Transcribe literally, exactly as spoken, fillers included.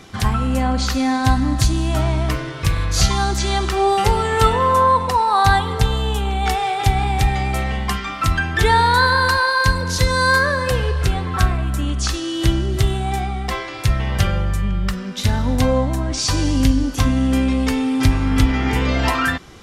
还要相见，相见不如怀念，让这一片爱的情叶笼罩我心田。